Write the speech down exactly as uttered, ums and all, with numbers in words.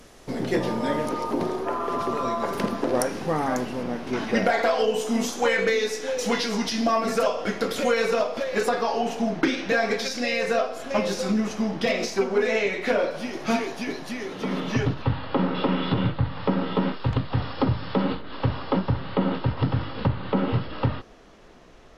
In the kitchen, nigga. Right crimes when I get back. We back to old school square beds, switching hoochie mamas up, pick them squares up. It's like an old school beat down, get your snares up. I'm just a new school gangster with a haircut. Yeah, yeah, yeah, yeah, yeah.